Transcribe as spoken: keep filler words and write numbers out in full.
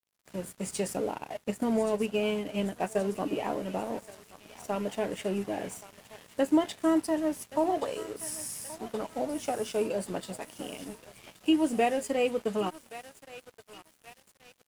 Cause it's just a lot. It's no Memorial Weekend, and like I said, we're gonna be out and about. So I'm gonna try to show you guys as much content as always. I'm gonna always try to show you as much as I can. He was better today with the vlog.